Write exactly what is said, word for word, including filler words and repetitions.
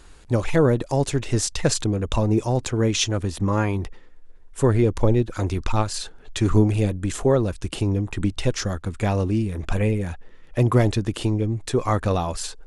Now Herod altered his testament upon the alteration of his mind, for he appointed Antipas, to whom he had before left the kingdom, to be tetrarch of Galilee and Perea, and granted the kingdom to Archelaus,